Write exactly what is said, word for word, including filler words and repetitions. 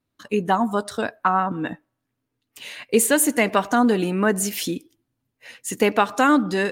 et dans votre âme. Et ça, c'est important de les modifier. C'est important de